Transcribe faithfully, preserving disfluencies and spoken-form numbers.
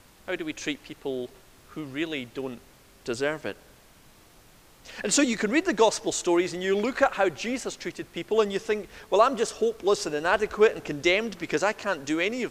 How do we treat people who really don't deserve it? And so you can read the gospel stories and you look at how Jesus treated people and you think, well, I'm just hopeless and inadequate and condemned because I can't do any of